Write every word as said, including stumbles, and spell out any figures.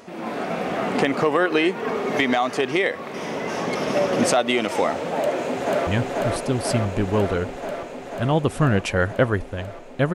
can covertly be mounted here inside the uniform. Yeah, you still seem bewildered. And all the furniture, everything. Every